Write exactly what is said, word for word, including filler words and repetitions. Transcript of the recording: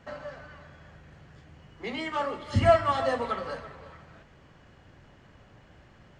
මිනිමරු සියල්ම ආදේ මොකටද?